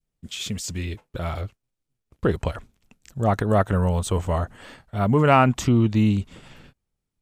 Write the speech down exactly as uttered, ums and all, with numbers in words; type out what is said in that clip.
She seems to be uh, a pretty good player. Rocket, rocking and rolling so far. Uh, moving on to the